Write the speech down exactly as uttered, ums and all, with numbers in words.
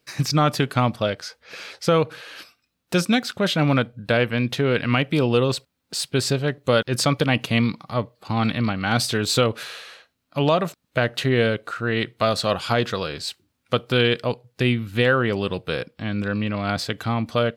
It's not too complex. So this next question, I want to dive into it. It might be a little sp- specific, but it's something I came upon in my master's. So a lot of bacteria create biosolid hydrolase, but they they vary a little bit in their amino acid complex.